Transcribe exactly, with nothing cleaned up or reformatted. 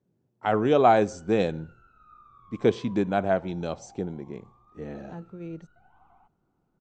I realized then, because she did not have enough skin in the game. Yeah. Agreed.